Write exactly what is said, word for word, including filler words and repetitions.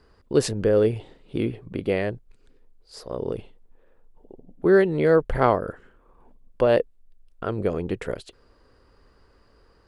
"Listen, Billy," he began slowly. "We're in your power, but I'm going to trust you."